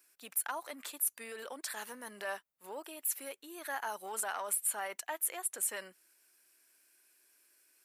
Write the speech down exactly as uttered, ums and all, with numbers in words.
Gibt's auch in Kitzbühel und Travemünde. Wo geht's für Ihre Arosa-Auszeit als erstes hin?